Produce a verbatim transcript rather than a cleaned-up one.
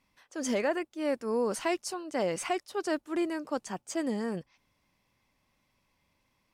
좀 제가 듣기에도 살충제, 살초제 뿌리는 것 자체는